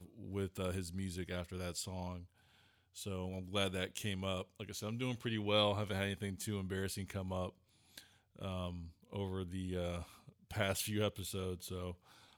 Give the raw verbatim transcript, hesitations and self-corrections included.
with uh, his music after that song. So I'm glad that came up. Like I said, I'm doing pretty well. Haven't had anything too embarrassing come up um, over the uh, past few episodes. So